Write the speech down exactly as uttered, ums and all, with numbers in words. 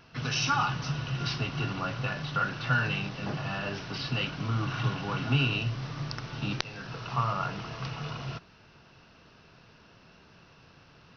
The shot. The snake didn't like that and started turning, and as the snake moved to avoid me, he entered the pond.